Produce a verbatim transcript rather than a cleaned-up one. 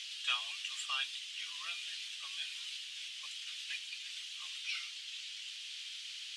down to find urine and thymine and put them back in the pouch.